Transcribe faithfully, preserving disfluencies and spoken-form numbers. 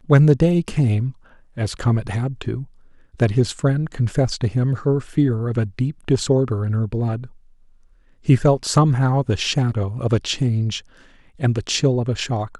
When the day came, as come it had to, that his friend confessed to him her fear of a deep disorder in her blood, he felt somehow the shadow of a change and the chill of a shock.